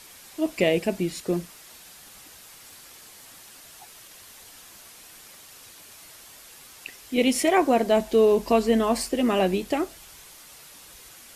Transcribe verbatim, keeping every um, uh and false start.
Ok, capisco. Ieri sera ho guardato Cose Nostre, Malavita.